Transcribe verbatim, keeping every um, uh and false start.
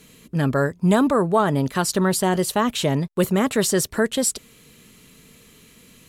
Number, number one in customer satisfaction with mattresses purchased